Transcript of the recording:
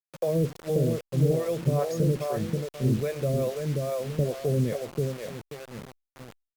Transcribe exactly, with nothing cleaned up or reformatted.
Memorial Park Cemetery in Glendale, California.